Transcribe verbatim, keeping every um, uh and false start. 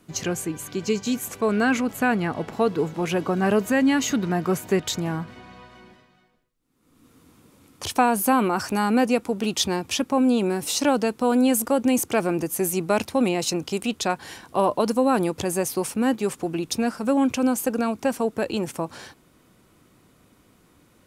rosyjskie dziedzictwo narzucania obchodów Bożego Narodzenia siódmego stycznia. Trwa zamach na media publiczne. Przypomnijmy, w środę po niezgodnej z prawem decyzji Bartłomieja Sienkiewicza o odwołaniu prezesów mediów publicznych wyłączono sygnał T V P Info.